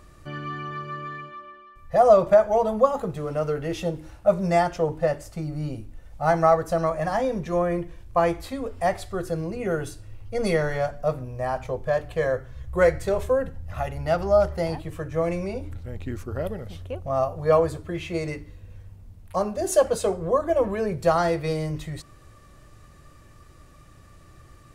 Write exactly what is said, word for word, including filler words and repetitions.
Hello Pet World, and welcome to another edition of Natural Pets T V. I'm Robert Semro, and I am joined by two experts and leaders in the area of natural pet care. Greg Tilford, Heidi Nevela, thank you for joining me. Thank you for having us. Thank you. Well, we always appreciate it. On this episode, we're going to really dive into